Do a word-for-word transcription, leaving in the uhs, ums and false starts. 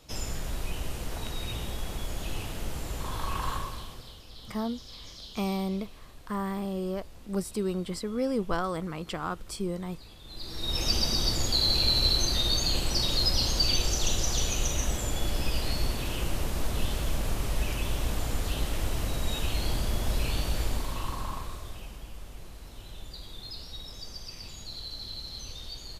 Come, and I was doing just really well in my job too, and I